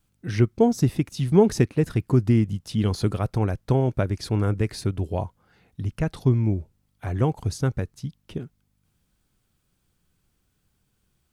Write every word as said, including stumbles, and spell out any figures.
« Je pense effectivement que cette lettre est codée, dit-il en se grattant la tempe avec son index droit. Les quatre mots, à l'encre sympathique,